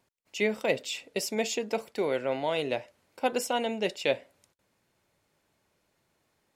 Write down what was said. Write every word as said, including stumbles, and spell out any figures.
Dír chuit, is mise dochtúir Ó Máille. Cad is ainm duit é?